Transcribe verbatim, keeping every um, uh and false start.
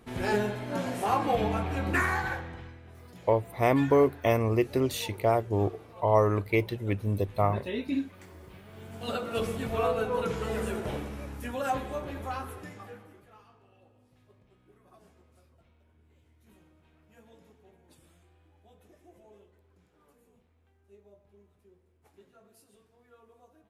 of Hamburg and Little Chicago are located within the town.